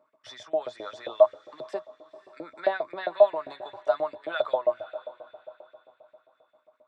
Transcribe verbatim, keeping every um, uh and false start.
suosio silloin. Mut se meidän, meidän koulun, niinku, tai mun yläkoulun